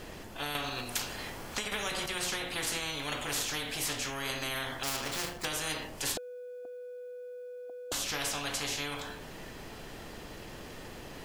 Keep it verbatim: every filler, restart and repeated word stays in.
Um, think of it like you do a straight piercing, you want to put a straight piece of jewelry in there. Um, it just doesn't just stress on the tissue.